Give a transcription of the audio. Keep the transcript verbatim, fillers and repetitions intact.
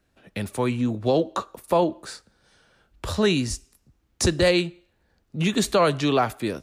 And for you woke folks, please, today, you can start July fifth.